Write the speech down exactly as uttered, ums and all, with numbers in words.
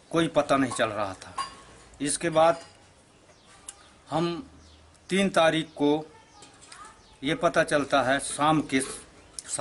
कोई पता नहीं चल रहा था। इसके बाद हम तीन तारीख को ये पता चलता है शाम के